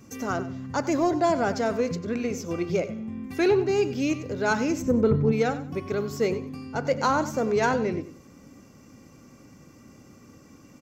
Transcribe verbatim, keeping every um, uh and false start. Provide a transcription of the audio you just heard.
ਸਥਾਨ ਅਤੇ ਹੋਰਨਾਂ ਰਾਜਾਂ ਵਿੱਚ ਰਿਲੀਜ਼ ਹੋ ਰਹੀ ਹੈ। ਫਿਲਮ ਦੇ ਗੀਤ ਰਾਹੀ ਸਿੰਬਲਪੁਰੀਆ, ਵਿਕਰਮ ਸਿੰਘ ਅਤੇ ਆਰ ਸਮਿਆਲ ਨੇ ਲਿਖੇ।